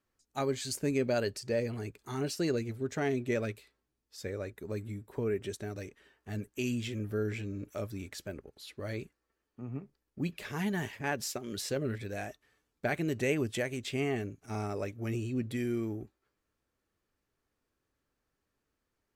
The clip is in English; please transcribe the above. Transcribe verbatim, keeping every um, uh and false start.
I was just thinking about it today. I'm like, honestly, like if we're trying to get like, say like, like you quoted just now, like an Asian version of the Expendables, right? Mm-hmm. We kind of had something similar to that back in the day with Jackie Chan. Uh, like when he would do,